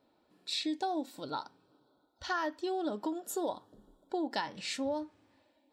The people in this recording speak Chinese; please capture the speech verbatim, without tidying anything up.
吃豆腐了，怕丢了工作，不敢说。